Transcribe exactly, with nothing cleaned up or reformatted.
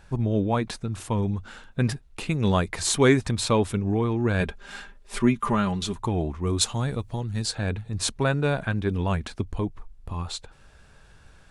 more white than foam, and, king-like, swathed himself in royal red. Three crowns of gold rose high upon his head. In splendour and in light the Pope passed.